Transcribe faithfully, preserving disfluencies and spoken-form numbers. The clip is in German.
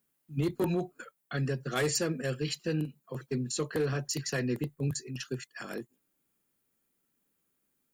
Nepomuk an der Dreisam errichten, auf dem Sockel hat sich seine Widmungsinschrift erhalten.